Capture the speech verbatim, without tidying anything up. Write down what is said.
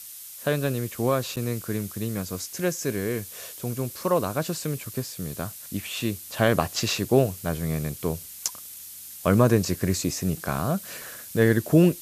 사연자님이 좋아하시는 그림 그리면서 스트레스를 종종 풀어 나가셨으면 좋겠습니다. 입시 잘 마치시고 나중에는 또 얼마든지 그릴 수 있으니까. 네, 그리고